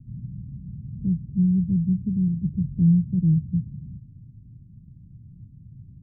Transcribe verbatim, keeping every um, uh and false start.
Какие водители Узбекистана хорошие.